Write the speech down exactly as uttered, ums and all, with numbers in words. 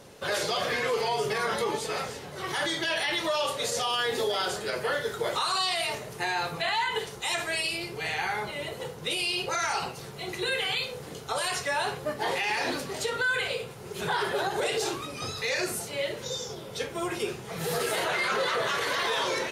It has nothing to do with all the damn moose, huh? Have you been anywhere else besides Alaska? Very good question. I have been everywhere in the world, including Alaska and Djibouti, which is in Djibouti.